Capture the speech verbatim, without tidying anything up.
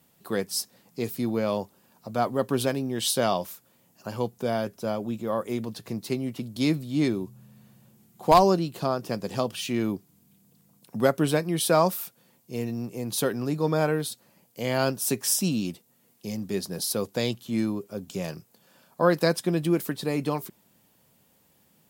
secrets, if you will, about representing yourself. And I hope that uh, we are able to continue to give you quality content that helps you represent yourself in, in certain legal matters and succeed in business. So thank you again. All right, that's going to do it for today. Don't forget